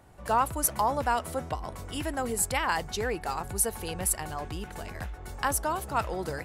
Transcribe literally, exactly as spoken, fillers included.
Goff was all about football, even though his dad, Jerry Goff, was a famous M L B player. As Goff got older,